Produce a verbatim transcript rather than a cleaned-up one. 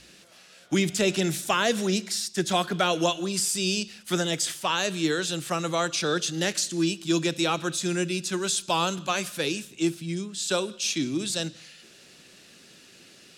We've taken five weeks to talk about what we see for the next five years in front of our church. Next week, you'll get the opportunity to respond by faith if you so choose. And